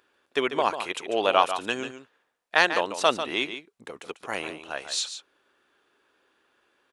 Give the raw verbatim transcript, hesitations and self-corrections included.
They would market all that afternoon, and on Sunday go to the praying place.